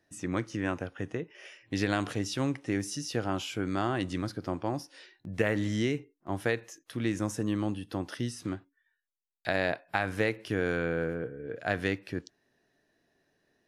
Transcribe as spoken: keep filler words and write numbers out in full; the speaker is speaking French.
C'est moi qui vais interpréter. Mais j'ai l'impression que tu es aussi sur un chemin, et dis-moi ce que tu en penses, d'allier en fait tous les enseignements du tantrisme euh, avec, euh, avec